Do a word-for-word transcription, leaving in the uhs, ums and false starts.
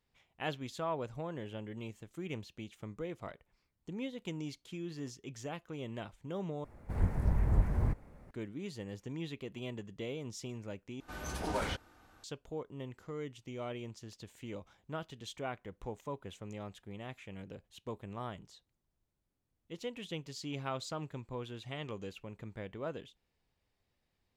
As we saw with Horner's underneath the freedom speech from Braveheart, the music in these cues is exactly enough, no more. Good reason, as the music at the end of the day in scenes like these support and encourage the audiences to feel, not to distract or pull focus from the on-screen action or the spoken lines. It's interesting to see how some composers handle this when compared to others.